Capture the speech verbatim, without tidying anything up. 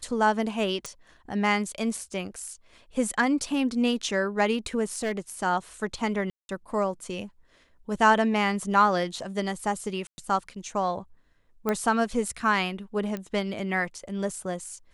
to love and hate, a man's instincts, his untamed nature ready to assert itself for tenderness or cruelty, without a man's knowledge of the necessity for self-control, where some of his kind would have been inert and listless,